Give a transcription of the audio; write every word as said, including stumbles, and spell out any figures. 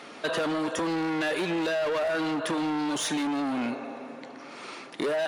تموتن إلا وأنتم مسلمون. يا